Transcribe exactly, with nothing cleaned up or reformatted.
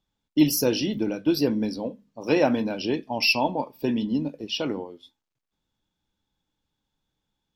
Il s'agit de la deuxième maison, réaménagée en chambre féminine et chaleureuse.